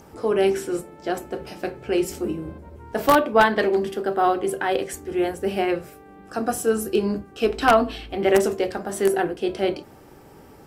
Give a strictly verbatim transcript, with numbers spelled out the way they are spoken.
Codex is just the perfect place for you. The fourth one that I'm going to talk about is iExperience. They have campuses in Cape Town and the rest of their campuses are located